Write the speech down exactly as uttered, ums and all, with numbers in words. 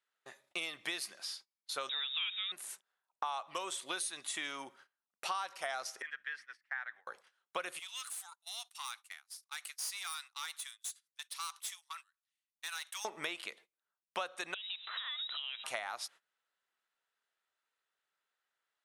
in business. So the uh, most listened to podcast in the business category. But if you look for all podcasts, I can see on iTunes the top two hundred, and I don't make it. But the podcast